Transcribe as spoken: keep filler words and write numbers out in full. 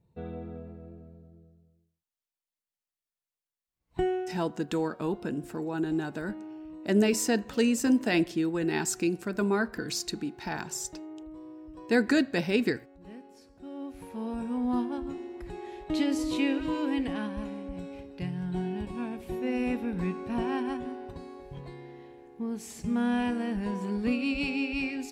held the door open for one another, and they said please and thank you when asking for the markers to be passed. Their good behavior. Let's go for a walk, just you and I, down our favorite path. We'll smile as the leaves